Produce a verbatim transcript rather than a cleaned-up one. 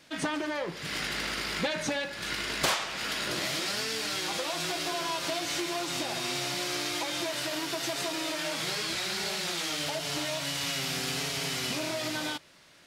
On the road. That's it. Applauso per la Percy Oggi è venuto a salire. Oppio.